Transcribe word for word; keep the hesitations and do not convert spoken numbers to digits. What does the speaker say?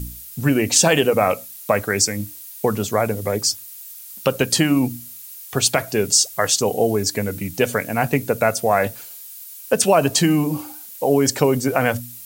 really excited about bike racing or just riding their bikes. But the two perspectives are still always going to be different. And I think that that's why, that's why the two always coexist. I mean,